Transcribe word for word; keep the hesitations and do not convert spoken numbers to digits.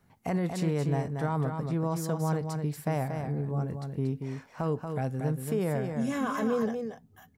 energy in that drama, but you also want it to be fair, and you want it to be hope rather than fear. Yeah, I mean,